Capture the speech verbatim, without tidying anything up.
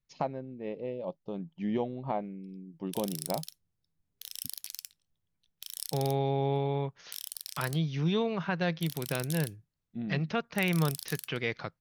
사는 데에 어떤 유용한 물건인가? 어, 아니, 유용하다기보다는 음, 엔터테인먼트 쪽에